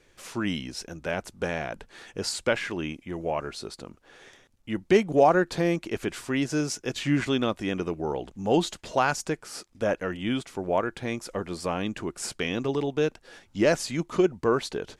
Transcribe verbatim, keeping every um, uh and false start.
freeze, and that's bad, especially your water system. Your big water tank, if it freezes, it's usually not the end of the world. Most plastics that are used for water tanks are designed to expand a little bit. Yes, you could burst it,